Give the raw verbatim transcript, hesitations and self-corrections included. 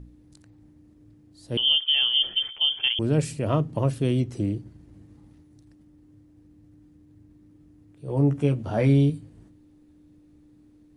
गुज़श्त यहाँ पहुँच गई थी कि उनके भाई